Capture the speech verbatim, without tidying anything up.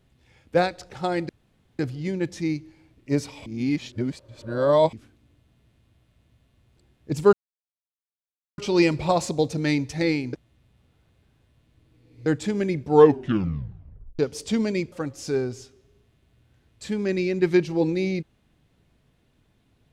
That kind of unity is it's virtually impossible to maintain. There are too many broken ships, too many differences, too many individual needs